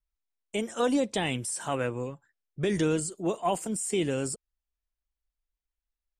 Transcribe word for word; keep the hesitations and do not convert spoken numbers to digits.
In earlier times, however, builders were often sailors.